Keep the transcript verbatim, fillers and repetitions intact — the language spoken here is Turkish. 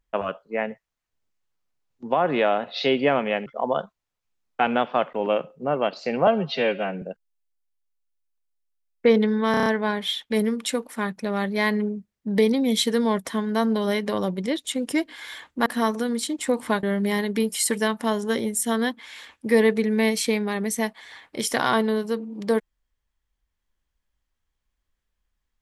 vardır. Yani var ya, şey diyemem yani, ama benden farklı olanlar var. Senin var mı çevrende? Benim var var. Benim çok farklı var. Yani benim yaşadığım ortamdan dolayı da olabilir. Çünkü ben kaldığım için çok farklıyorum. Yani bin küsürden fazla insanı görebilme şeyim var. Mesela işte aynı odada